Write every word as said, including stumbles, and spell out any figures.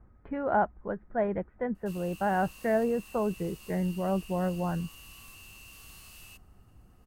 Two Up was played extensively by Australia's soldiers during World War One.